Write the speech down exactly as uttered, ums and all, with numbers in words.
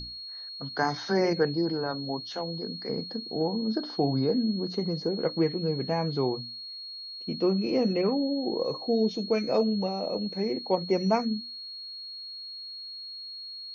Còn cà phê gần như là một trong những cái thức uống rất phổ biến với trên thế giới, đặc biệt với người Việt Nam rồi. Thì tôi nghĩ là nếu ở khu xung quanh ông mà ông thấy còn tiềm năng